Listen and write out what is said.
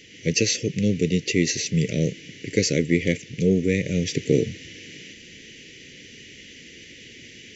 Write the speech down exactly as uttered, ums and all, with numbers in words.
I just hope nobody chases me out because I will have nowhere else to go.